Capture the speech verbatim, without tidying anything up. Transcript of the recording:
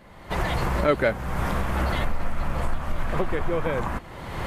Okay. Okay, go ahead.